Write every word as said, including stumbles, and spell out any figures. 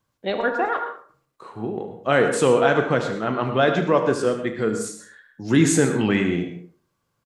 it works out. Cool. All right. So I have a question. I'm, I'm glad you brought this up because recently